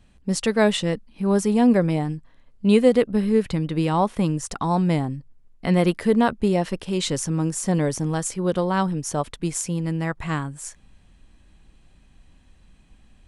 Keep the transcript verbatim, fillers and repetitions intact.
Mister Groschut, who was a younger man, knew that it behooved him to be all things to all men, and that he could not be efficacious among sinners unless he would allow himself to be seen in their paths.